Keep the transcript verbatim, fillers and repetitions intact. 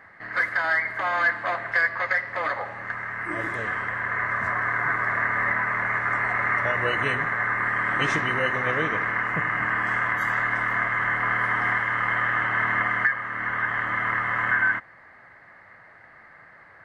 five Oscar, Quebec Portable. Okay. Can't wake him. He should be waking there either.